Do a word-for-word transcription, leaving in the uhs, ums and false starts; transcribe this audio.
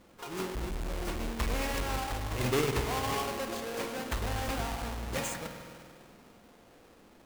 Indeed.